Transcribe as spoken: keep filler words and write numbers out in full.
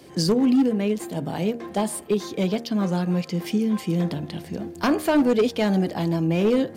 so liebe Mails dabei, dass ich jetzt schon mal sagen möchte, vielen, vielen Dank dafür. Anfangen würde ich gerne mit einer Mail